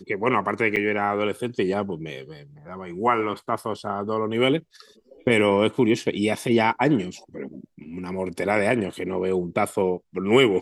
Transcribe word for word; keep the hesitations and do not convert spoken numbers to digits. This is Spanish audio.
que bueno, aparte de que yo era adolescente, ya pues me, me, me daba igual los tazos a todos los niveles, pero es curioso, y hace ya años, pero una mortera de años que no veo un tazo nuevo